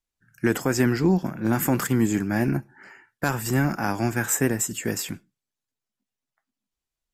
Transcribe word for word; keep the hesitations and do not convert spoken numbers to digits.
Le troisième jour, l'infanterie musulmane parvient à renverser la situation.